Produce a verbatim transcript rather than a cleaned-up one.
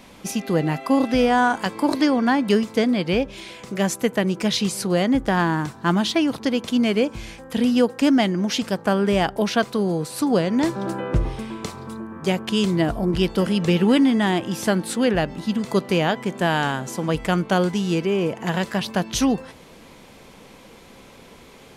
Zituen akordea, akordeona joiten ere gaztetan ikasi zuen eta hamasei urterekin ere Trio Kemen musika taldea osatu zuen. Jakin ongietorri beruenena izan zuela hirukoteak eta zonbait kantaldi ere arrakastatsu